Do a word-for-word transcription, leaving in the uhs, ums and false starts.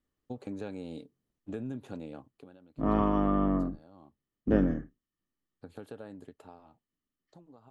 굉장히 늦는 편이에요. 그게 왜냐면 결제 라인들이 아. 많잖아요. 네네. 그 결제 라인들을 다 통과하